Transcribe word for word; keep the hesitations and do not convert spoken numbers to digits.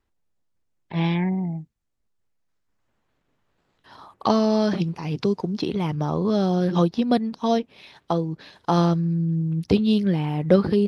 À, ờ, hiện tại tôi cũng chỉ làm ở ờ, Hồ Chí Minh thôi. Ừ, ờm, tuy nhiên là đôi khi